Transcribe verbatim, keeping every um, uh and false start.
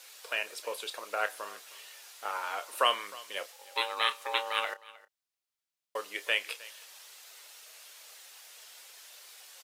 plan his posters coming back from, uh, from you know, or do you think